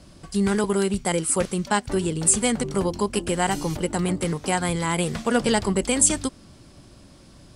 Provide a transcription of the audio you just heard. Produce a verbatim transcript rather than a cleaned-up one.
y no logró evitar el fuerte impacto y el incidente provocó que quedara completamente noqueada en la arena, por lo que la competencia tuvo